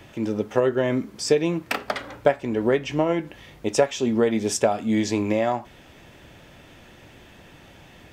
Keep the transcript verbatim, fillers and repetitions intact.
into the program setting, back into reg mode. It's actually ready to start using now.